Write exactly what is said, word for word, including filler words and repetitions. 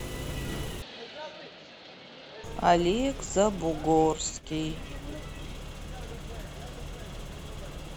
олег забугорский